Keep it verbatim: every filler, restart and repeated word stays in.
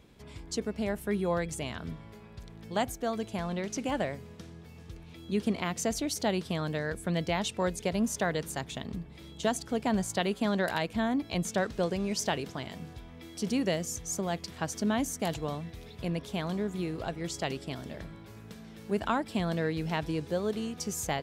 to prepare for your exam. Let's build a calendar together. You can access your study calendar from the dashboard's Getting Started section. Just click on the study calendar icon and start building your study plan. To do this, select Customize Schedule in the calendar view of your study calendar. With our calendar, you have the ability to set